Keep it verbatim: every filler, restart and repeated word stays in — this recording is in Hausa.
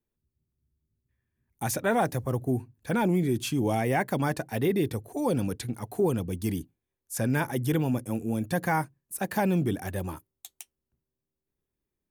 A sadara ta farko tana nuni da cewa ya kamata a daidaita kowane mutum a kowane bagire, sannan a girmama ‘yan uwantaka tsakanin bil'adama.